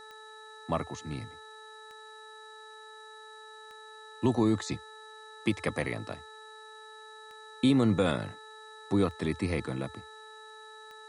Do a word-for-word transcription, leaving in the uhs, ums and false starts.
Markus Niemi. Luku yksi. Pitkä perjantai. Eamon Byrne pujotteli tiheikön läpi.